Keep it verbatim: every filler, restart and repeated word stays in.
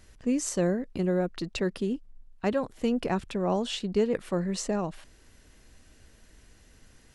"Please, sir," interrupted Turkey, "I don't think, after all, she did it for herself."